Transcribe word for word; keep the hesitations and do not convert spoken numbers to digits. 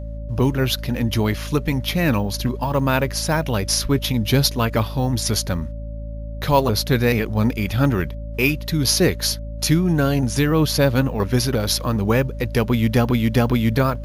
Boaters can enjoy flipping channels through automatic satellite switching just like a home system. Call us today at one eight hundred, eight two six, two nine zero seven or visit us on the web at w w w dot